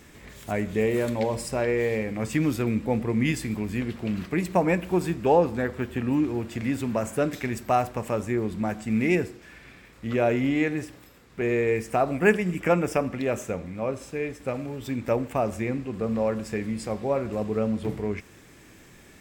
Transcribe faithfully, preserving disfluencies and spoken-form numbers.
A ideia nossa é... Nós tínhamos um compromisso, inclusive, com, principalmente com os idosos, né, que utilizam bastante aquele espaço para fazer os matinês, e aí eles é, estavam reivindicando essa ampliação. Nós é, estamos, então, fazendo, dando a ordem de serviço agora, elaboramos o projeto.